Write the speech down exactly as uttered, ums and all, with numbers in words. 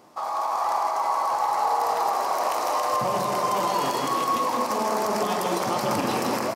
Post